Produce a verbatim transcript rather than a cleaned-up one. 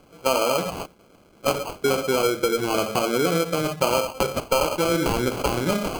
tak, tak, tak, tak, tak, tak, tak, tak, tak, tak, tak, tak,